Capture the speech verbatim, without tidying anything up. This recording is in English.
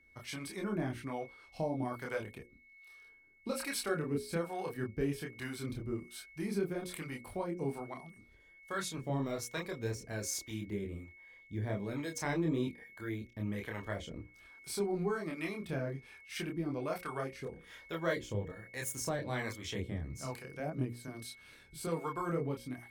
Productions International hallmark of etiquette. Let's get started with several of your basic do's and taboos. These events can be quite overwhelming. First and foremost, think of this as speed dating. You have limited time to meet, greet, and make an impression. So when wearing a name tag, should it be on the left or right shoulder? The right shoulder. It's the sight line as we shake hands. Okay, that makes sense. So, Roberta, what's next?